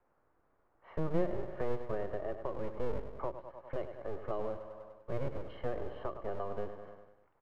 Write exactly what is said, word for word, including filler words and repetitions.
Sylvia and Faith were at the airport waiting with props, flags and flowers, ready to cheer and shout their loudest.